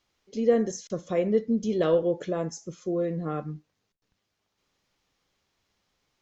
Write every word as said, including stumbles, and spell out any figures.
Mitgliedern des verfeindeten Di Lauro-Clans befohlen haben.